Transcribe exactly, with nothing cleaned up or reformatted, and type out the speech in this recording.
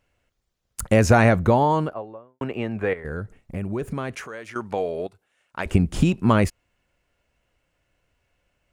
As I have gone alone in there, and with my treasure bold, I can keep my